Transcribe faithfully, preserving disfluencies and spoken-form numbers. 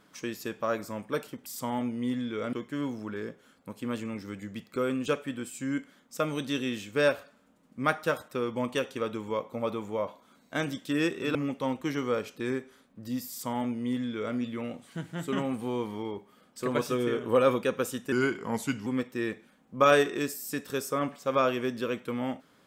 choisissez par exemple la crypto, cent mille, un que vous voulez. Donc imaginons que je veux du Bitcoin, j'appuie dessus, ça me redirige vers ma carte bancaire qui va devoir, qu'on va devoir indiquer et le montant que je veux acheter, dix, cent, mille, un million, selon vos, vos, selon votre, voilà, vos capacités. Et ensuite vous mettez buy et c'est très simple, ça va arriver directement